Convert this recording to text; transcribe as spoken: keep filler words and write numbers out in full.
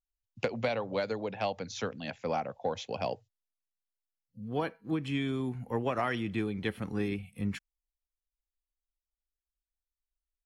but better weather would help, and certainly a flatter course will help. What would you, or what are you doing differently in